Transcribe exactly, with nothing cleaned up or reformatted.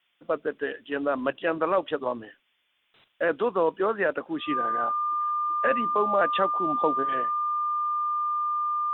but that the Jenda Matian the Lokadome. A dodo Piosia the Kushiraga. Eddie Poma Chakum Hope.